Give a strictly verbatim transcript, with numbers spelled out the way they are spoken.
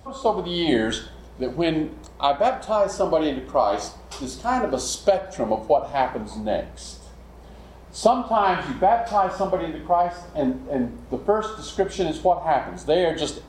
Over the years that when I baptize somebody into Christ, there's kind of a spectrum of what happens next. Sometimes you baptize somebody into Christ and, and the first description is what happens. They are just